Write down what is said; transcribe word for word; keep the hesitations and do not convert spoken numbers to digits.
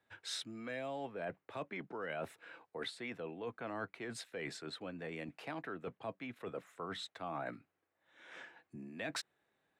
smell that puppy breath, or see the look on our kids' faces when they encounter the puppy for the first time. Next